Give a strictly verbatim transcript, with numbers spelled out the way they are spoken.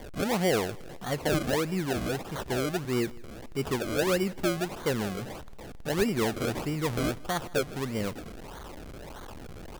On the whole, I thought Willoughby would wish to stay with a group which had already proved its friendliness, and Eagle could have seen to her prospects of advancement.